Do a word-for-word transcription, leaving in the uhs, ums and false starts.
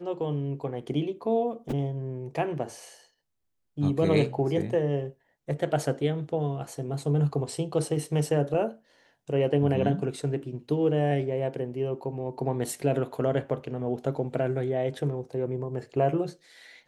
con, con acrílico en Canvas. Y Ok, bueno, descubrí sí. este, este pasatiempo hace más o menos como cinco o seis meses atrás, pero ya tengo una gran Ujú. colección de pintura y ya he aprendido cómo, cómo mezclar los colores porque no me gusta comprarlos ya hechos, me gusta yo mismo mezclarlos.